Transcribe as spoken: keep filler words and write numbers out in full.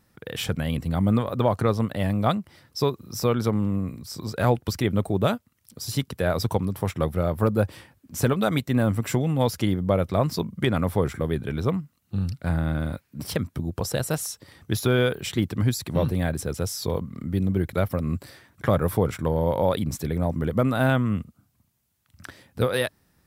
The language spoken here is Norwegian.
skjønner jeg ingenting av, men det var akkurat som en gang, så, så liksom, så jeg holdt på å skrive noe kode, så kikket jeg, og så kom det et forslag fra, for det, selv om du er midt inne i en funksjon og skriver bare et eller annet, så begynner den å foreslå videre, liksom. Mm. Eh, kjempegod på C S S. Hvis du sliter med å huske hva mm. ting er i C S S, så begynn å bruke det, for den klarer å foreslå og innstillinger og alt mulig. Men eh, det var, jeg,